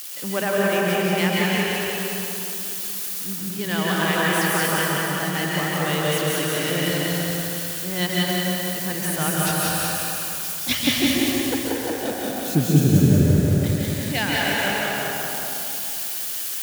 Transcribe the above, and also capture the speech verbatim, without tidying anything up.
whatever made me happy. You know, I was fine and I'd walk away. It was really good. Yeah, it kind of sucked. Yeah.